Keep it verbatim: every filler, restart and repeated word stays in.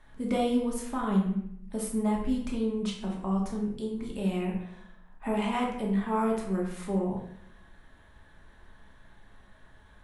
The day was fine, a snappy tinge of autumn in the air. Her head and heart were full.